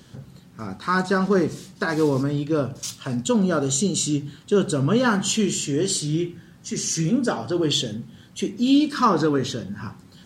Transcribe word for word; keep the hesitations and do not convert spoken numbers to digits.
啊，它将会带给我们一个很重要的信息，就是怎么样去学习，去寻找这位神，去依靠这位神哈。